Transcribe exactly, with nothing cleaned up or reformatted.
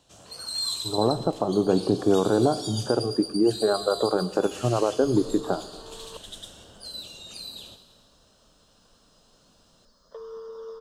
Nola zapaldu daiteke horrela infernutik ihesean datorren pertsona baten bizitza?